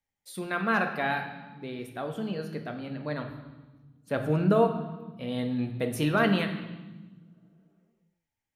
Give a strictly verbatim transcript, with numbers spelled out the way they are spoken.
Es una marca de Estados Unidos que también, bueno, se fundó en Pensilvania